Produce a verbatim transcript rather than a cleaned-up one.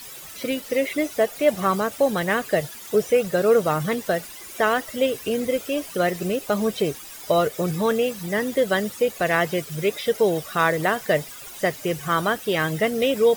श्री कृष्ण सत्यभामा को मनाकर उसे गरुड़ वाहन पर साथ ले इंद्र के स्वर्ग में पहुँचे और उन्होंने नंदवन से पराजित वृक्ष को उखाड़ लाकर सत्यभामा के आंगन में रो